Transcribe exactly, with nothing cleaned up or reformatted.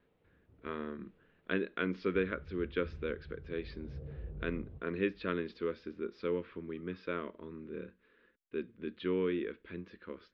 Um, and and so they had to adjust their expectations. And and his challenge to us is that so often we miss out on the the, the joy of Pentecost